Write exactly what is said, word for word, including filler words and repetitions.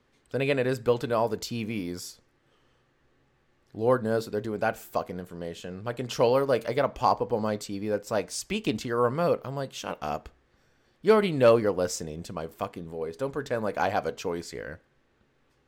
Then again, it is built into all the T Vs. Lord knows what they're doing with that fucking information. My controller, like, I got a pop-up on my T V that's like, speaking to your remote. I'm like, shut up. You already know you're listening to my fucking voice. Don't pretend like I have a choice here.